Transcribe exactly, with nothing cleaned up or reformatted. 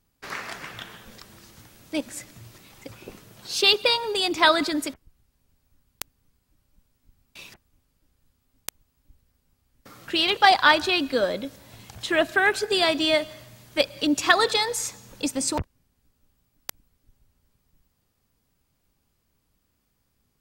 Thanks. Shaping the intelligence... created by I J Good to refer to the idea that intelligence is the source